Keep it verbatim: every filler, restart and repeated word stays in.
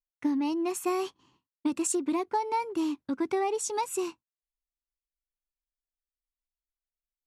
ごめんなさい。私ブラコンなんでお断りします。